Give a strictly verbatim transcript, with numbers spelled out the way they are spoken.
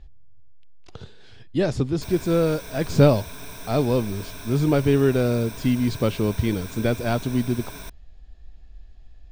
Yeah, so this gets a X L. I love this. This is my favorite uh, T V special of Peanuts, and that's after we did the